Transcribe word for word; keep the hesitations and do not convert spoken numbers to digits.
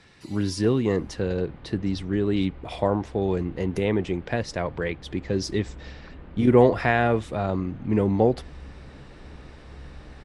resilient to to these really harmful and, and damaging pest outbreaks. Because if you don't have um, you know multiple